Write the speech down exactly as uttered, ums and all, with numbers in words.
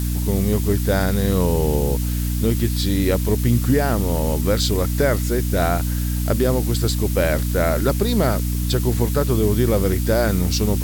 con un mio coetaneo, noi che ci appropinquiamo verso la terza età, abbiamo questa scoperta. La prima ci ha confortato, devo dire la verità, non sono